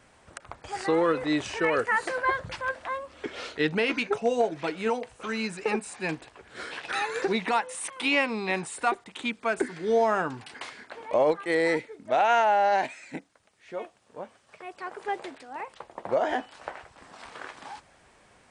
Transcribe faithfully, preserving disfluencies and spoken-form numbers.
So are these shorts. Can I talk about something? It may be cold, but you don't freeze instant. We got skin and stuff to keep us warm. Okay, bye. Show? What? Can I talk about the door? Go ahead.